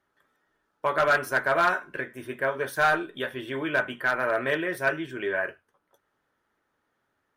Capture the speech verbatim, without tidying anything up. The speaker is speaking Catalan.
Poc abans d'acabar, rectifiqueu de sal i afegiu-hi la picada d'ametlles, all i julivert.